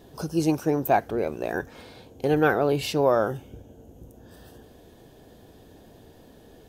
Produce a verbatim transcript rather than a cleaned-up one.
cookies and cream factory over there. And I'm not really sure